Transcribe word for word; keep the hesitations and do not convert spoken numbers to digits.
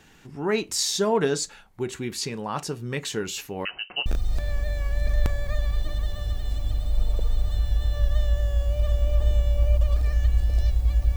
Great sodas, which we've seen lots of mixers for.